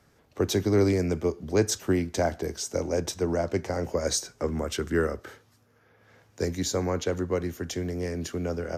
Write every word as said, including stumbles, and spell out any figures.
particularly in the blitzkrieg tactics that led to the rapid conquest of much of Europe. Thank you so much, everybody, for tuning in to another episode.